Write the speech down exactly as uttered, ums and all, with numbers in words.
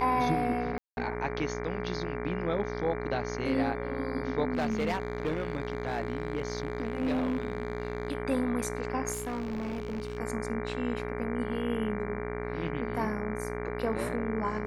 zumbi. A, a questão de zumbi não é o foco da série. A, o foco da série é a trama que tá ali e é super legal. E, e tem uma explicação, né? Tem uma explicação científica, tem um enredo uhum. e tal. Porque é o é. fundo lá